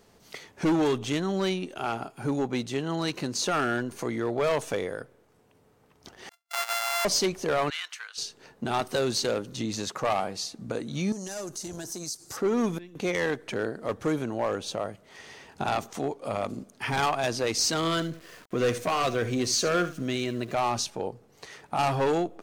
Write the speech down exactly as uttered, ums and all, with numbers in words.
who will genuinely, uh, who will be genuinely concerned for your welfare. All seek their own interests, not those of Jesus Christ. But you know Timothy's proven character, or proven worth, sorry, uh, for um, how as a son with a father he has served me in the gospel. I hope